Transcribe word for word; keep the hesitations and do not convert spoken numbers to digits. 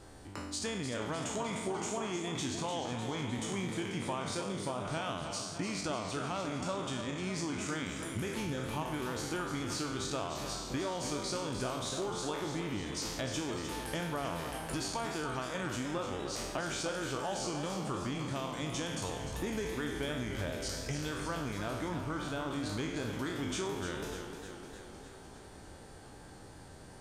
Standing at around twenty-four to twenty-eight inches tall and weighing between fifty-five to seventy-five pounds, these dogs are highly intelligent and easily trained, making them popular as therapy and service dogs. They also excel in dog sports like obedience, agility, and rowing. Despite their high energy levels, Irish Setters are also known for being calm and gentle. They make great family pets, and their friendly and outgoing personalities make them great with children.